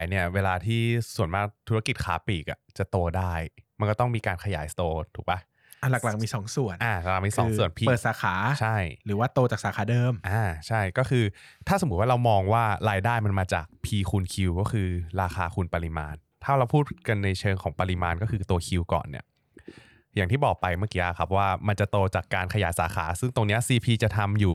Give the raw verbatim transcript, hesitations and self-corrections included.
เนี่ยเวลาที่ส่วนมากธุรกิจค้าปลีกอ่ะจะโตได้มันก็ต้องมีการขยายสโตร์ถูกป่ะอ่ะหลักๆมีสองส่วนอ่าหลักๆมีสองส่วนพี่เปิดสาขาใช่หรือว่าโตจากสาขาเดิมอ่าใช่ก็คือถ้าสมมุติว่าเรามองว่ารายได้มันมาจาก P คูณ Q ก็คือราคาคูณปริมาณถ้าเราพูดกันในเชิงของปริมาณก็คือตัว Q ก่อนเนี่ยอย่างที่บอกไปเมื่อกี้ครับว่ามันจะโตจากการขยายสาขาซึ่งตรงนี้ ซี พี จะทำอยู่